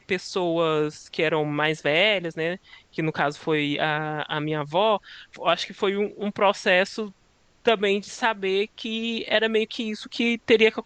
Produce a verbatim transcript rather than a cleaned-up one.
pessoas que eram mais velhas, né? Que no caso foi a, a minha avó, eu acho que foi um, um processo também de saber que era meio que isso que teria que